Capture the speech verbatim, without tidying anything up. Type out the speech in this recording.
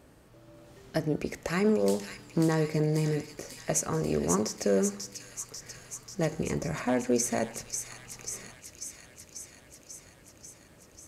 Let me pick timing. Now you can name it as only you want to. Let me enter hard reset.